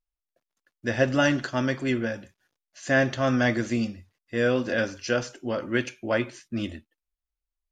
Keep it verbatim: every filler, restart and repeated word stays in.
The headline comically read, "Santon Magazine, hailed as just what rich whites needed".